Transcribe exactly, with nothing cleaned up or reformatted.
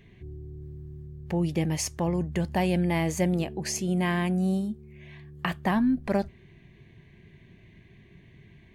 Půjdeme spolu do tajemné země usínání a tam pro